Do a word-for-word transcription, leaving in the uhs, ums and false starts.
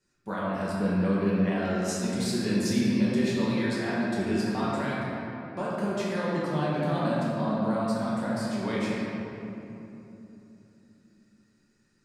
Brown has been noted as interested in seeing additional years added to his contract, but Coach Harrell declined to comment on Brown's contract situation.